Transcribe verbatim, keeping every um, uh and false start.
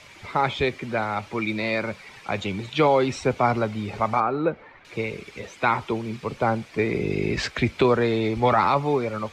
Hacek da Apollinaire a James Joyce, parla di Raval, che è stato un importante scrittore moravo, erano